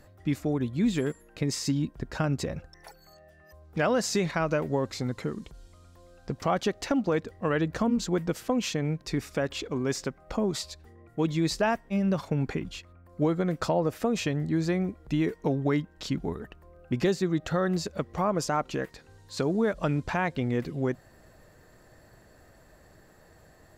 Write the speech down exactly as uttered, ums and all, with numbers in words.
before the user can see the content. Now let's see how that works in the code. The project template already comes with the function to fetch a list of posts. We'll use that in the homepage. We're going to call the function using the await keyword. Because it returns a promise object, so we're unpacking it with